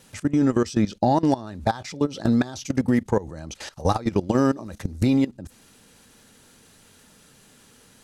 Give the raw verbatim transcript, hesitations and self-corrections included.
Oxford University's online bachelor's and master's degree programs allow you to learn on a convenient and